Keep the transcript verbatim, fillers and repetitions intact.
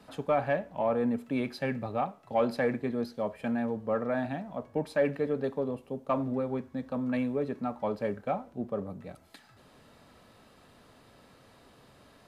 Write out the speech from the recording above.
चुका है और ये निफ्टी एक साइड भगा, कॉल साइड के जो इसके ऑप्शन है वो बढ़ रहे हैं और पुट साइड के जो देखो दोस्तों कम हुए वो इतने कम नहीं हुए जितना कॉल साइड का ऊपर भग गया।